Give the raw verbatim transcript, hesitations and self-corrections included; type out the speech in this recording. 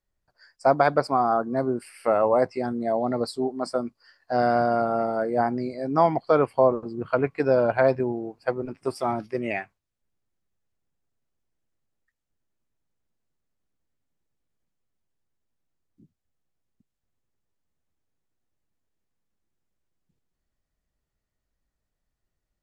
ساعات بحب اسمع اجنبي في اوقات يعني، او انا بسوق مثلا. آه يعني نوع مختلف خالص، بيخليك كده هادي وبتحب ان انت تفصل عن الدنيا يعني.